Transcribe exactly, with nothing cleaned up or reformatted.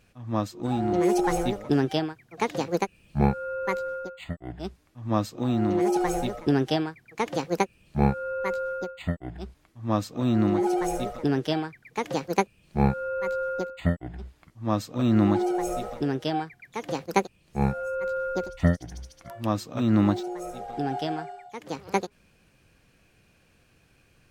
Más uno. Ni manquema. Más uno. Ni manquema. Más uno. Ni manquema. Más uno. Ni manquema. Más uno. Ni manquema.